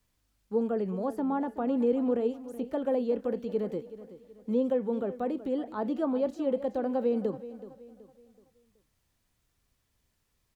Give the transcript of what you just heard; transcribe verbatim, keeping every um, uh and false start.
உங்களின் மோசமான பணி நெறிமுறை சிக்கல்களை ஏற்படுத்துகிறது. நீங்கள் உங்கள் படிப்பில் அதிக முயற்சி எடுக்க தொடங்க வேண்டும்.